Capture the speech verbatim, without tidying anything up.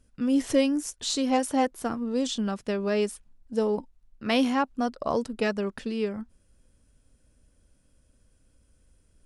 Methinks she has had some vision of their ways, though mayhap not altogether clear.